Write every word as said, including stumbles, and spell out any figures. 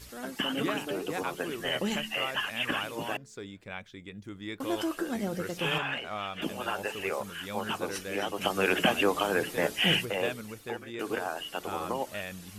Yeah, yeah, absolutely. We have test drives and ride-alongs, so you can actually get into a vehicle, first in, um, and then also with some of the owners that are there, with them and with their vehicle, um, and you can